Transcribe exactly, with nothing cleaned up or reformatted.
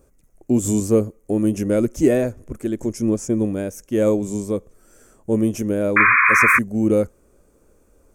o Zusa Homem de Melo, que é, porque ele continua sendo um mestre, que é o Zusa Homem de Melo, essa figura